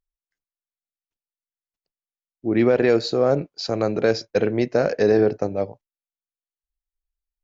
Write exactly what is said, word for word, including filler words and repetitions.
Uribarri auzoan San Andres ermita ere bertan dago.